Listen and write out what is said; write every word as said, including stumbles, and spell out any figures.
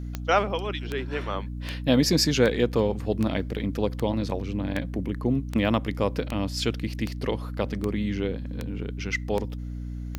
Práve hovorím, že ich nemám. Ja myslím si, že je to vhodné aj pre intelektuálne založené publikum. Ja napríklad z všetkých tých troch kategórií, že, že, že šport,